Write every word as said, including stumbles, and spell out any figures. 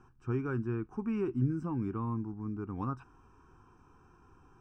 저희가 이제 코비의 인성 이런 부분들은 워낙